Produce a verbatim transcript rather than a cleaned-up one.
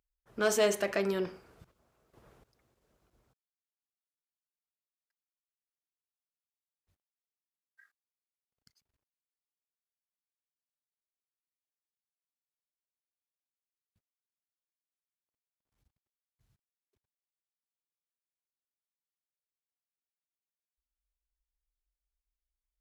No sé, está cañón.